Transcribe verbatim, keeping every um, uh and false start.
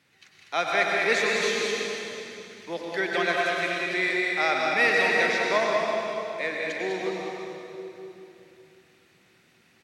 avec résolution, pour que dans la fidélité à mes engagements, elle trouve